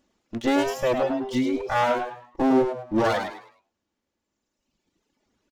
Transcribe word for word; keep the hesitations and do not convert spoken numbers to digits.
J seven G R O Y.